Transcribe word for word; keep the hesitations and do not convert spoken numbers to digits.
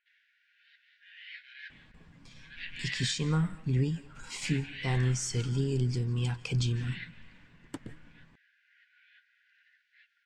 Ikishima, lui, fut banni sur l'île de Miyakejima.